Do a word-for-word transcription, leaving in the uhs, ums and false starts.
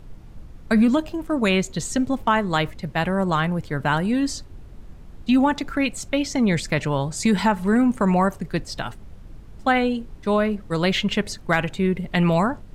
Are you looking for ways to simplify life to better align with your values? Do you want to create space in your schedule so you have room for more of the good stuff? Play, joy, relationships, gratitude, and more?